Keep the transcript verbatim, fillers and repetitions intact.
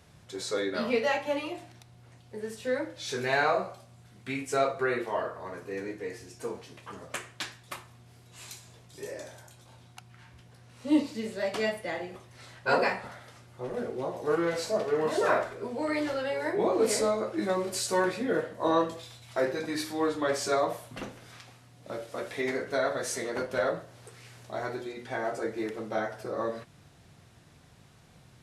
Just so you know. You hear that, Kenny? Is this true? Chanel beats up Braveheart on a daily basis, don't you, girl? Yeah. She's like, yes, Daddy. Okay. All right. Well, where do we start? Where do we want to start? We're in the living room. Well, let's uh, you know, let's start here. Um, I did these floors myself. I I painted them. I sanded them. I had the V pads. I gave them back to um.